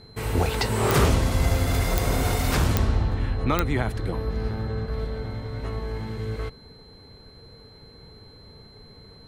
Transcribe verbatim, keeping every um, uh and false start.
Wait. None of you have to go.